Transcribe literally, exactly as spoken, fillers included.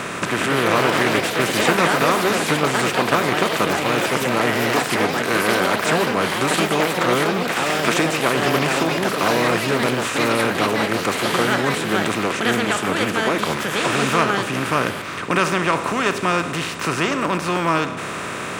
Gefühl, hallo Felix, grüß dich. Schön, dass du da bist. Schön, dass es so spontan geklappt hat. Das war jetzt gestern eigentlich eine lustige äh, Aktion, weil Düsseldorf, Köln versteht sich eigentlich immer nicht so gut, aber hier, wenn es äh, darum geht, dass du in Köln wohnst und wir in Düsseldorf spielen, musst du natürlich vorbeikommen. Auf jeden Fall, auf jeden Fall. Und das ist nämlich auch cool, jetzt mal dich zu sehen und so mal